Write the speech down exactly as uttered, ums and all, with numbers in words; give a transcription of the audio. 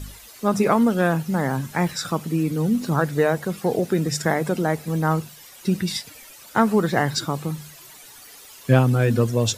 Want die andere nou ja, eigenschappen die je noemt, hard werken, voorop in de strijd, dat lijkt me nou typisch aanvoerderseigenschappen. Ja, nee, dat was